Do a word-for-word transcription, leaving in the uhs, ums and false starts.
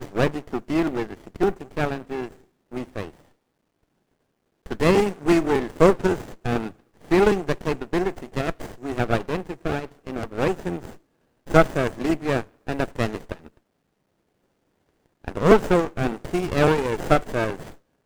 is ready to deal with the security challenges we face. Today we will focus on filling the capability gaps we have identified in operations such as Libya and Afghanistan, and also on key areas such as